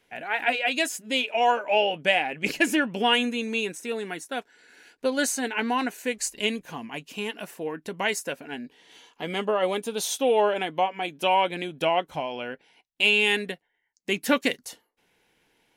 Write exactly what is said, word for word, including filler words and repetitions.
And I, I, I guess they are all bad because they're blinding me and stealing my stuff. But listen, I'm on a fixed income. I can't afford to buy stuff. And I remember I went to the store and I bought my dog a new dog collar and they took it.